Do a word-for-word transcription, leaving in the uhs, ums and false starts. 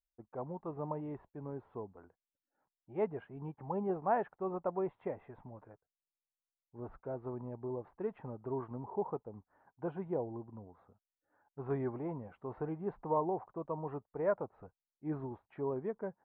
Так кому-то за моей спиной Соболь. Едешь, и ни тьмы не знаешь, кто за тобой из чащи смотрит. Высказывание было встречено дружным хохотом, даже я улыбнулся. Заявление, что среди стволов кто-то может прятаться, из уст человека,